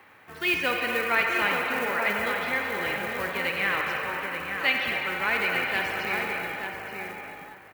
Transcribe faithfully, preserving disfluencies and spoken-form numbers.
Please open the right side door and look carefully before getting out. Thank you for riding with us too.